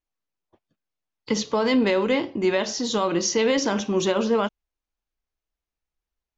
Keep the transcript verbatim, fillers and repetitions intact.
Es poden veure diverses obres seves als museus de Barcelona.